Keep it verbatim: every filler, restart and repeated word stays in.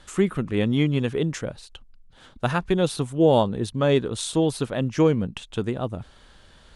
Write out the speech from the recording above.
frequently an union of interest. The happiness of one is made a source of enjoyment to the other.